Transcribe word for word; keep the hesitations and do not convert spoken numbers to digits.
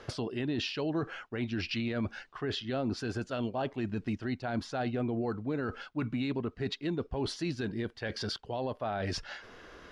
in his shoulder. Rangers G M Chris Young says it's unlikely that the three-time Cy Young Award winner would be able to pitch in the postseason if Texas qualifies.